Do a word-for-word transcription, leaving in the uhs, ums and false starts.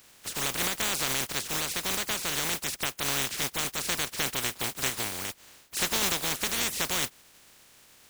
sulla prima casa, mentre sulla seconda casa gli aumenti scattano nel cinquantasei per cento dei, com- dei comuni. Secondo Confedilizia poi